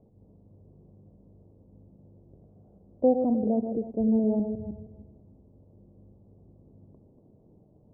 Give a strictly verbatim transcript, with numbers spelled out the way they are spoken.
Током, блядь, пиздануло.